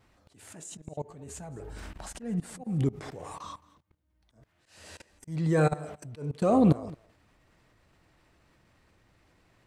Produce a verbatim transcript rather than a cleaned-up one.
qui est facilement reconnaissable parce qu'elle a une forme de poire. Il y a Dumtorn,